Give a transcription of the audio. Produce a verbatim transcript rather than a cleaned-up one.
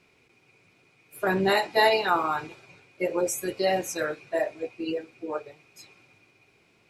From that day on, it was the desert that would be important.